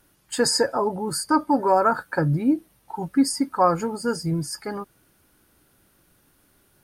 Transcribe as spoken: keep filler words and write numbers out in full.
Če se avgusta po gorah kadi, kupi si kožuh za zimske noči.